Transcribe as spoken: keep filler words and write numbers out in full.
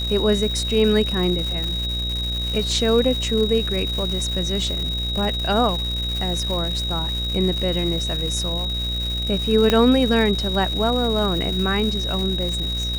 It was extremely kind of him. It showed a truly grateful disposition, but oh, as Horace thought, in the bitterness of his soul, if he would only learn to let well alone and mind his own business.